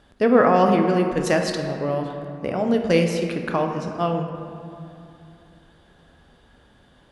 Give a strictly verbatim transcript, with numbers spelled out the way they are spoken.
They were all he really possessed in the world, the only place he could call his own.